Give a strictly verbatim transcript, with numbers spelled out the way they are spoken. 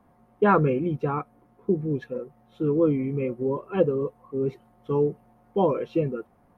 亚美利加瀑布城是位于美国爱达荷州鲍尔县的